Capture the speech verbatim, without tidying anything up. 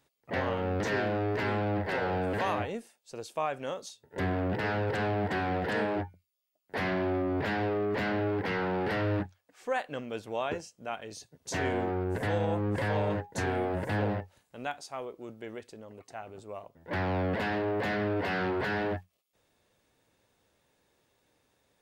One, two, three, four, five. So there's five notes. Fret numbers wise, that is two, four, four, two, four. And that's how it would be written on the tab as well.